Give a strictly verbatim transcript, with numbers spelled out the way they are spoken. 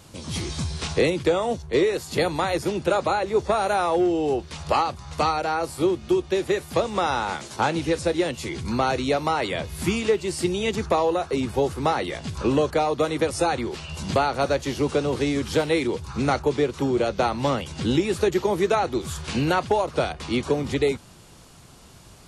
Então, este é mais um trabalho para o Paparazzo do T V Fama. Aniversariante, Maria Maia, filha de Sininha de Paula e Wolf Maia. Local do aniversário, Barra da Tijuca, no Rio de Janeiro, na cobertura da mãe. Lista de convidados, na porta e com direito...